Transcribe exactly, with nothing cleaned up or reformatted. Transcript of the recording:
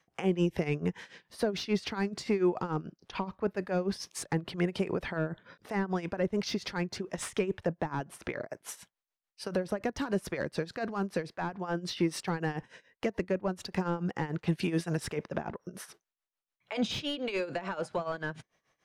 anything. So she's trying to um, talk with the ghosts and communicate with her family, but I think she's trying to escape the bad spirits. So there's like a ton of spirits. There's good ones, there's bad ones. She's trying to get the good ones to come and confuse and escape the bad ones. And she knew the house well enough